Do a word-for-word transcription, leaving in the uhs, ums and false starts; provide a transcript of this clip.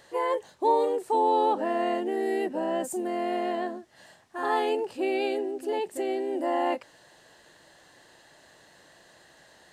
und fuhren übers Meer. Ein Kind liegt in der